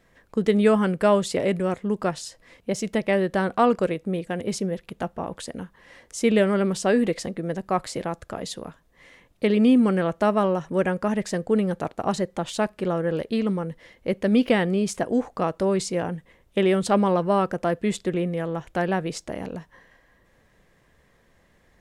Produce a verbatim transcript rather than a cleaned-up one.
kuten Johann Gauss ja Edward Lucas, ja sitä käytetään algoritmiikan esimerkkitapauksena. Sille on olemassa yhdeksänkymmentäkaksi ratkaisua. Eli niin monella tavalla voidaan kahdeksan kuningatarta asettaa shakkilaudelle ilman, että mikään niistä uhkaa toisiaan, eli on samalla vaaka- tai pystylinjalla tai lävistäjällä.